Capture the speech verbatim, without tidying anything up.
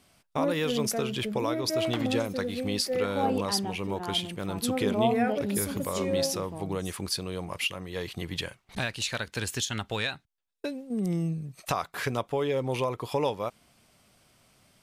Ale jeżdżąc też gdzieś po Lagos, też nie widziałem takich miejsc, które u nas możemy określić mianem cukierni. Takie chyba miejsca w ogóle nie funkcjonują, a przynajmniej ja ich nie widziałem. A jakieś charakterystyczne napoje? Tak, napoje może alkoholowe.